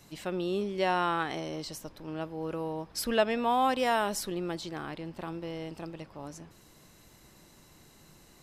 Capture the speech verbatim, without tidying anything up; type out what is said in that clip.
di famiglia, e c'è stato un lavoro sulla memoria, sull'immaginario, entrambe, entrambe le cose.